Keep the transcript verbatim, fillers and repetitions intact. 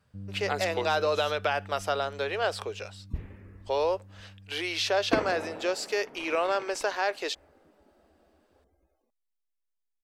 که انقدر آدم بد مثلا داریم از کجاست؟ خب ریشش هم از اینجاست که ایران هم مثل هر کشور